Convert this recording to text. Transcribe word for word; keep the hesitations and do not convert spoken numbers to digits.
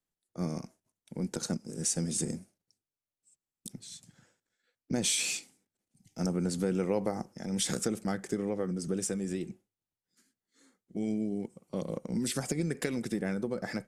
اه. وانت خم... سامي زين. ماشي. ماشي. انا بالنسبه لي الرابع يعني مش هختلف معاك كتير، الرابع بالنسبه لي سامي زين. و آه مش محتاجين نتكلم كتير يعني، دوبك احنا